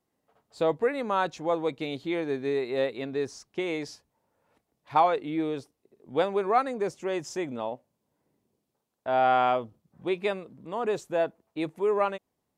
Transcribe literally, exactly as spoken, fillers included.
So pretty much what we can hear that the, uh, in this case, how it used, when we're running the straight signal, uh, we can notice that if we're running